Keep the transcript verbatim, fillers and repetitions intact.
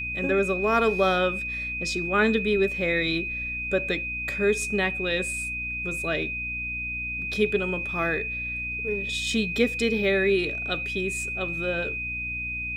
And there was a lot of love, and she wanted to be with Harry, but the cursed necklace was, like, keeping them apart. Rude. She gifted Harry a piece of the